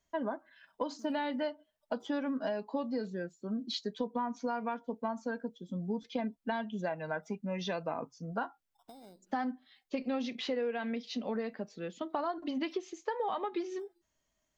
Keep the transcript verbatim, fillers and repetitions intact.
var. O Hı hı. sitelerde atıyorum, eee, kod yazıyorsun, işte, toplantılar var, toplantılara katılıyorsun. Bootcamp'ler düzenliyorlar teknoloji adı altında. Evet. Sen teknolojik bir şeyler öğrenmek için oraya katılıyorsun falan. Bizdeki sistem o ama bizim